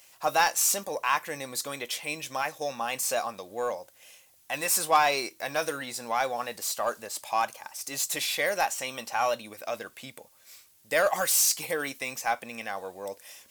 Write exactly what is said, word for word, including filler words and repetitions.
how that simple acronym was going to change my whole mindset on the world. And this is why, another reason why I wanted to start this podcast, is to share that same mentality with other people. There are scary things happening in our world,